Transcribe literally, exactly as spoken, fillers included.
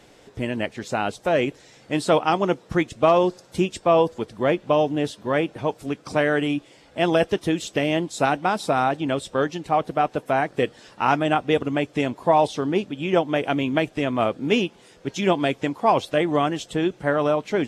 and exercise faith. And so I'm going to preach both, teach both with great boldness, great, hopefully, clarity, and let the two stand side by side. You know, Spurgeon talked about the fact that I may not be able to make them cross or meet, but you don't make, I mean, make them uh, meet, but you don't make them cross. They run as two parallel truths.